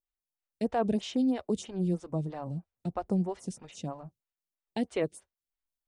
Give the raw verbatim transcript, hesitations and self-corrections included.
Это обращение очень ее забавляло, а потом вовсе смущало. «Отец!»